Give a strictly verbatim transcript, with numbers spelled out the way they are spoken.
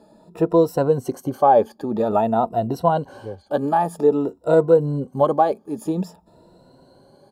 triple seven sixty-five to their lineup, and this one, yes. a nice little urban motorbike, it seems.